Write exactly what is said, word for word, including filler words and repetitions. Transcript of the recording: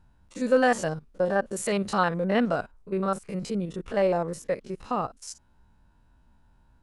to the lesser, but at the same time remember, we must continue to play our respective parts.